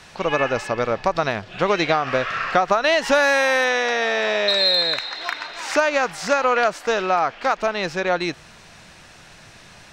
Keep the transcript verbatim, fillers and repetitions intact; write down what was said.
Ancora per la testa per Patanè, gioco di gambe, Catanese, sei a zero Reastella, Catanese realizza.